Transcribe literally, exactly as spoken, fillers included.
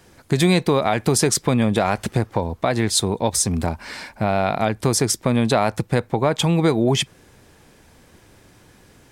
그중에 또 알토 색스폰 연주 아트 페퍼 빠질 수 없습니다. 아, 알토 색스폰 연주 아트 페퍼가 천구백오십